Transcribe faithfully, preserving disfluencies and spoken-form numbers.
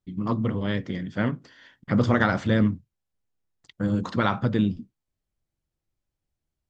من اكبر هواياتي يعني، فاهم؟ بحب اتفرج على افلام. آه، كنت بلعب بادل.